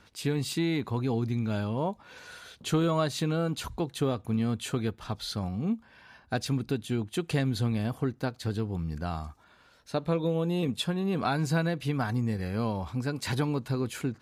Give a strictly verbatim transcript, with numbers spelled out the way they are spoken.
지현 씨 거기 어딘가요? 조영아 씨는 첫 곡 좋았군요. 추억의 팝송. 아침부터 쭉쭉 감성에 홀딱 젖어봅니다. 사팔공오 님, 천희님 안산에 비 많이 내려요. 항상 자전거 타고 출,